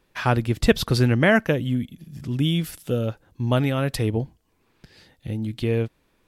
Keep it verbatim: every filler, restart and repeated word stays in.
how to give tips. Because in America, you leave the money on a table and you give